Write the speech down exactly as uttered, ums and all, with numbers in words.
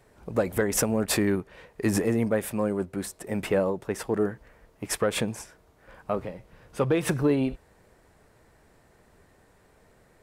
like very similar to, is anybody familiar with Boost M P L placeholder expressions? Okay, so basically